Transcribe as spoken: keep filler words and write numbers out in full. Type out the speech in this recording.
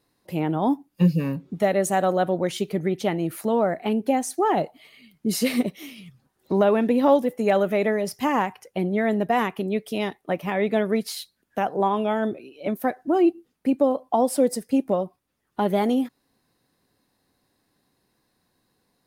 panel mm-hmm. that is at a level where she could reach any floor. And guess what? She, lo and behold, if the elevator is packed and you're in the back and you can't, like, how are you going to reach that long arm in front? Well, you, people, all sorts of people of any